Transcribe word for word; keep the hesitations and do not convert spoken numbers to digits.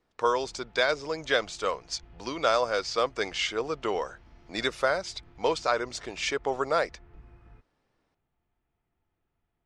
Pearls to dazzling gemstones, Blue Nile has something she'll adore. Need it fast? Most items can ship overnight.